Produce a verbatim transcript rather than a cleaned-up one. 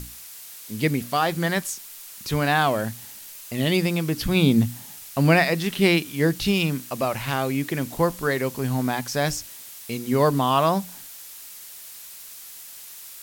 And give me five minutes to an hour and anything in between. I'm going to educate your team about how you can incorporate Oakley Home Access in your model